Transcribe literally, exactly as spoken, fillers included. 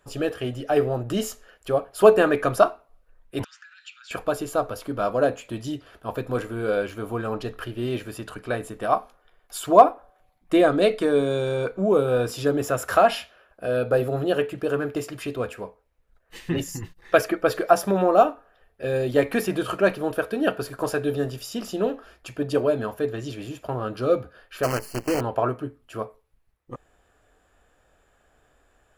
et il dit I want this, tu vois, soit t'es un mec comme ça, et dans ce cas-là, tu vas surpasser ça parce que bah voilà, tu te dis, en fait, moi je veux, euh, je veux voler en jet privé, je veux ces trucs-là, et cetera. Soit t'es un mec euh, où euh, si jamais ça se crache, euh, bah ils vont venir récupérer même tes slips chez toi, tu vois. Et c- parce que, parce que à ce moment-là, il n'y a que ces deux trucs-là qui vont te faire tenir. Parce que quand ça devient difficile, sinon, tu peux te dire, ouais, mais en fait, vas-y, je vais juste prendre un job, je ferme ma société, on n'en parle plus, tu vois.